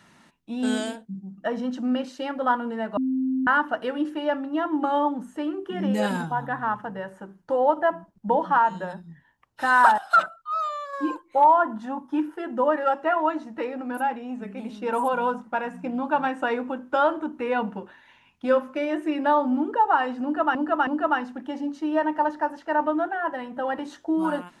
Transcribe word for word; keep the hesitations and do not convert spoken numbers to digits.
E Hã? a gente mexendo lá no negócio da garrafa, eu enfiei a minha mão sem querer numa Não. garrafa dessa, toda borrada. Não. Cara, que ódio, que fedor. Eu até hoje tenho no meu nariz aquele cheiro horroroso que parece que nunca mais saiu por tanto tempo. Que eu fiquei assim, não, nunca mais, nunca mais, nunca mais, nunca mais, porque a gente ia naquelas casas que era abandonada, né? Então era escura, Claro.